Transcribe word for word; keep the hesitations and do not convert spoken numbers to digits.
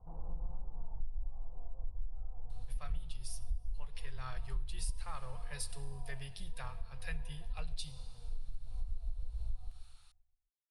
Famiĝis, por ke la juĝistaro estu devigita atendi al ĝi.